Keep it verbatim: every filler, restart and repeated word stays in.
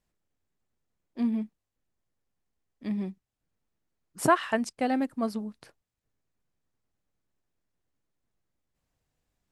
مهم. مهم. صح، انت كلامك مظبوط.